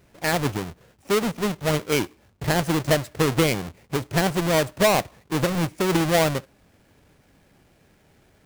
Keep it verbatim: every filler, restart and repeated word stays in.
averaging thirty-three point eight passing attempts per game. His passing yards prop is only thirty-one